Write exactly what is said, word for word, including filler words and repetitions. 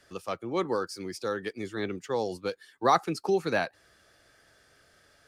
the fucking woodworks, and we started getting these random trolls. But Rokfin's cool for that.